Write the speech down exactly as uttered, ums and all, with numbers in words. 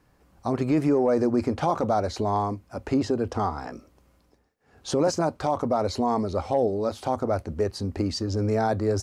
I want to give you a way that we can talk about Islam a piece at a time. So let's not talk about Islam as a whole. Let's talk about the bits and pieces and the ideas